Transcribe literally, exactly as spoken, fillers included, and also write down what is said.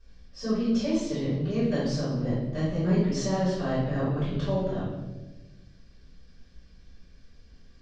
So he tasted it and gave them some of it, that they might be satisfied about what he told them.